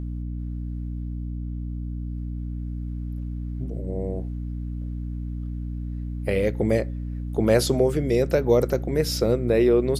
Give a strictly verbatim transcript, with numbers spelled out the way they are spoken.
Bom. É, come... começa o movimento, agora tá começando, né? E eu não